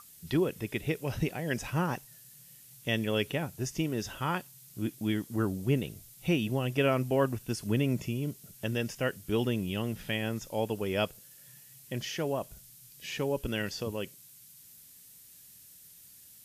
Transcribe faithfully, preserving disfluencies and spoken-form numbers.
do it. They could hit while the iron's hot. And you're like, yeah, this team is hot. We, we're, we're winning. Hey, you want to get on board with this winning team and then start building young fans all the way up and show up. Show up in there. So, like,